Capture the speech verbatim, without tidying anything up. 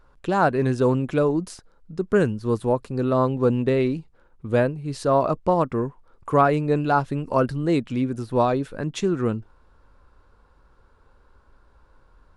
Clad in his own clothes, the prince was walking along one day when he saw a potter crying and laughing alternately with his wife and children.